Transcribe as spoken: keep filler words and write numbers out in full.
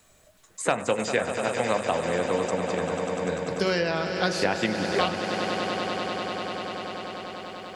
上中下，他通常倒霉的都是中间的。对啊，夹心比较。